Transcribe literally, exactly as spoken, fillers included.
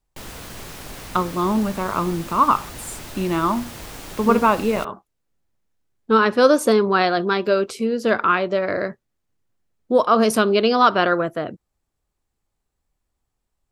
alone with our own thoughts, you know? But what about you? No, I feel the same way. Like my go-tos are either, well, okay, so I'm getting a lot better with it.